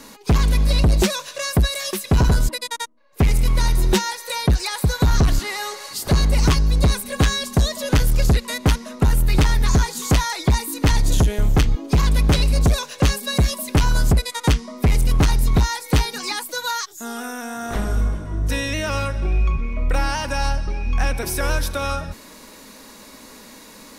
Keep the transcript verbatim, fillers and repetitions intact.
Это все, что